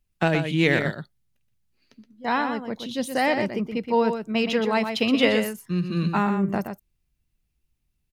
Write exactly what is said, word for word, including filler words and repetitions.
a, a year. year. Yeah, like, like what, what you just said. said. I think, I think people with major life changes, changes mm-hmm. um, that's